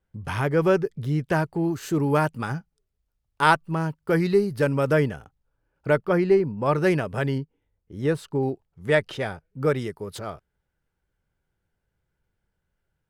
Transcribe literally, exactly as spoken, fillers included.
भागवद् गीताको सुरुवातमा आत्मा कहिल्यै जन्मदैन र कहिल्यै मर्दैन भनी यसको व्याख्या गरिएको छ।